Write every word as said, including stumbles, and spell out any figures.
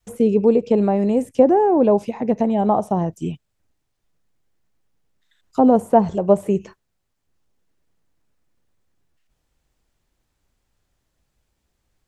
بس يجيبوا لك المايونيز كده، ولو في حاجة تانية ناقصة هاتيها. خلاص، سهلة بسيطة.